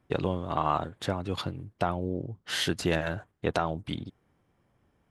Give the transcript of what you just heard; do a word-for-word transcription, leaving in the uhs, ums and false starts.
写论文啊，这样就很耽误时间，也耽误毕业。